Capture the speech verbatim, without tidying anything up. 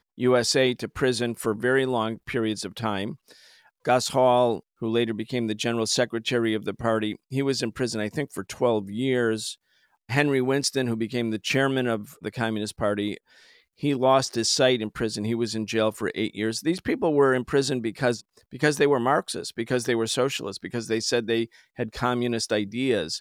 U S A to prison for very long periods of time. Gus Hall, who later became the general secretary of the party, he was in prison, I think, for twelve years. Henry Winston, who became the chairman of the Communist Party, he lost his sight in prison. He was in jail for eight years. These people were in prison because, because they were Marxists, because they were socialists, because they said they had communist ideas.